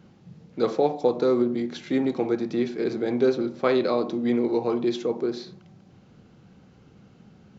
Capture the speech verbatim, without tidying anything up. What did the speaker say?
the fourth quarter will be extremely competitive as vendors will fight IT out to win over holiday shoppers